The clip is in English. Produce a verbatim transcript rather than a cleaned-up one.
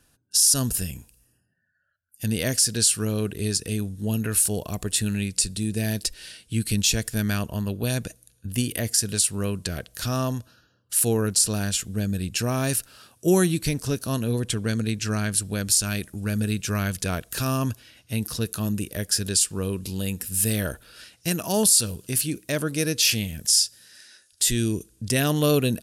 something. And the Exodus Road is a wonderful opportunity to do that. You can check them out on the web, theexodusroad.com forward slash Remedy Drive, or you can click on over to Remedy Drive's website, remedy drive dot com, and click on the Exodus Road link there. And also, if you ever get a chance to download an